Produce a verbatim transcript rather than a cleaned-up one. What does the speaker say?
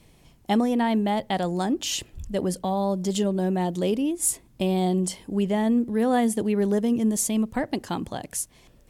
Emily and I met at a lunch that was all digital nomad ladies, and we then realized that we were living in the same apartment complex.